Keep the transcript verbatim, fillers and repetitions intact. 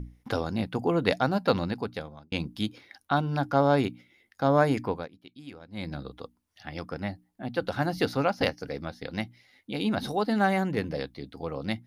だわね。ところで、あなたの猫ちゃんは元気？あんな可愛い可愛い子がいていいわね、などと。あ、よくね、あ、ちょっと話をそらすやつがいますよね。いや、今そこで悩んでんだよっていうところをね、